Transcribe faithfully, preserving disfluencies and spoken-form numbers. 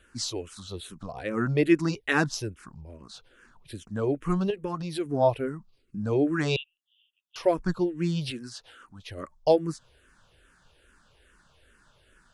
sources of supply are admittedly absent from Mars, which has no permanent bodies of water, no rain, tropical regions which are almost